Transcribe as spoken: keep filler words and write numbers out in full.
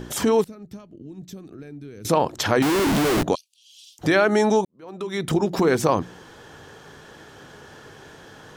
수요산탑 온천랜드에서 자유이용권, 대한민국 면도기 도루코에서